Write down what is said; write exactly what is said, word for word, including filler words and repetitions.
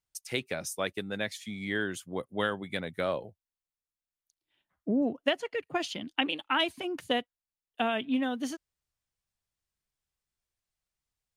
take us? Like in the next few years, wh- where are we going to go? Ooh, that's a good question. I mean, I think that, uh, you know, this is